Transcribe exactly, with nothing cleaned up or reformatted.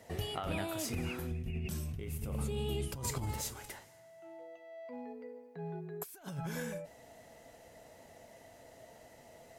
危なっかしいな。いっそ閉じ込めてしまいたい。くそ